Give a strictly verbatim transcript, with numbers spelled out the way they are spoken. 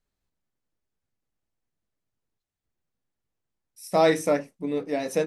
Say say bunu, yani sen